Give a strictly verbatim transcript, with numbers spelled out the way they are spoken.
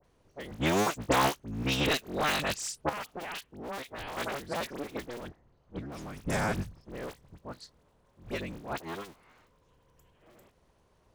And you don't need it, Len. Stop that right now. I know exactly what you're doing. You know my dad. What's getting what now?